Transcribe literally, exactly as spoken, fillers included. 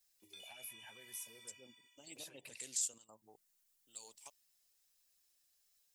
عارف ان حبايب السيدة ما هي ده ما يتاكلش. انا لو لو اتحط